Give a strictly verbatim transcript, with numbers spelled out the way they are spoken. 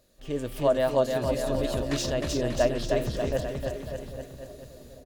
Käse vor der Haustür, siehst du mich und mich schneit dir in deine Steine.